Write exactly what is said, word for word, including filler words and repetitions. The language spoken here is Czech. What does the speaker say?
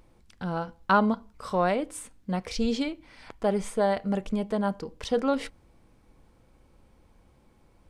Am Kreuz, na kříži. Tady se mrkněte na tu předložku.